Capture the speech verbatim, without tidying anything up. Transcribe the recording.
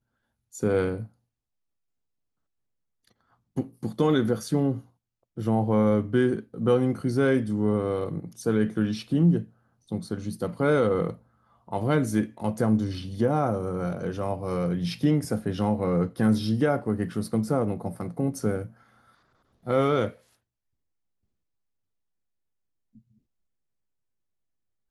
C'est... pour- Pourtant, les versions genre euh, B- Burning Crusade ou euh, celle avec le Lich King, donc celle juste après, euh, en vrai, elles est- en termes de gigas, euh, genre euh, Lich King, ça fait genre euh, quinze gigas, quoi, quelque chose comme ça. Donc en fin de compte, c'est... Ah ouais, ouais.